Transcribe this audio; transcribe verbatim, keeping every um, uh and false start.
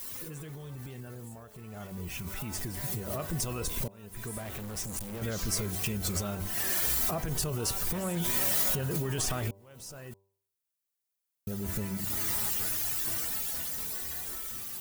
is there going to be another marketing automation piece? Because you know, up until this point, if you go back and listen to the other episodes James was on, up until this point, you know, we're just talking website, everything.